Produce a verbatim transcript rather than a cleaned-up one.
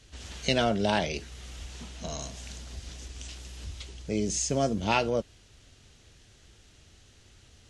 in our life. Uh, the Srimad Bhagavatam